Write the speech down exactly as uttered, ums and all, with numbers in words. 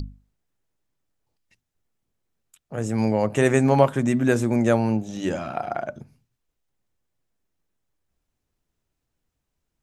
Vas-y, mon grand. Quel événement marque le début de la Seconde Guerre mondiale?